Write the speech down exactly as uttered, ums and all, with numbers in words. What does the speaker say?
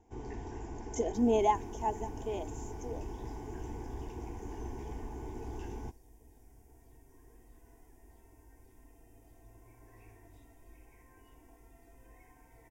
Tornerà a casa presto.